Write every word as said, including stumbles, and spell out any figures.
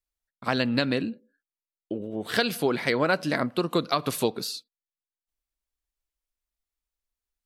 على النمل وخلفه الحيوانات اللي عم تركض اوت اوف فوكس.